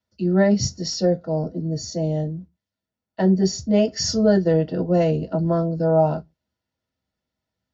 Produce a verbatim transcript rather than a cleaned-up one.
erased the circle in the sand, and the snake slithered away among the rocks.